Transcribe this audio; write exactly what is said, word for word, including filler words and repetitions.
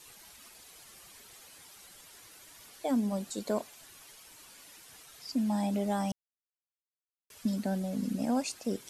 ではもう一度スマイルラインにど縫い目をしていき